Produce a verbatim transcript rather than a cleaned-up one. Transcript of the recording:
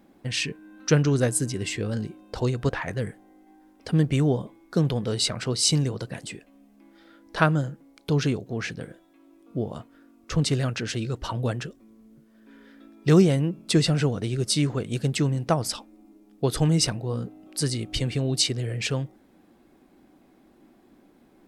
但是专注在自己的学问里头也不抬的人，他们比我更懂得享受心流的感觉。他们都是有故事的人，我充其量只是一个旁观者。留言就像是我的一个机会，一根救命稻草。我从没想过自己平平无奇的人生